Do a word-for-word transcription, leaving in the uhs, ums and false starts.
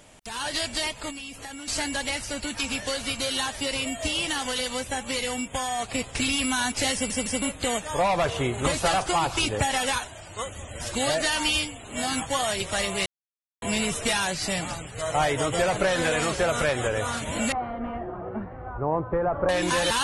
Ciao Giorgio, eccomi, stanno uscendo adesso tutti i tifosi della Fiorentina, volevo sapere un po' che clima c'è, soprattutto... Provaci, non sarà facile. Raga... Scusami, eh. non puoi fare questo, mi dispiace. Dai, non te la prendere, non te la prendere. Bene. Non te la prendere.